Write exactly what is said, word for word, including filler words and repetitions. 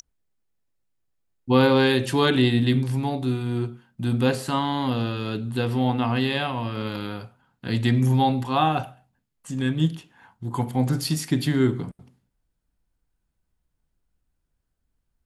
Ouais, ouais, tu vois, les, les mouvements de, de bassin, euh, d'avant en arrière, euh, avec des mouvements de bras dynamiques, on comprend tout de suite ce que tu veux, quoi.